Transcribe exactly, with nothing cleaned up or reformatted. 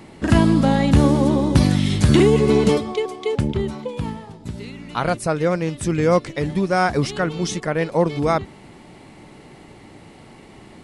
Arratsaldeon entzuleok, heldu da euskal musikaren ordua.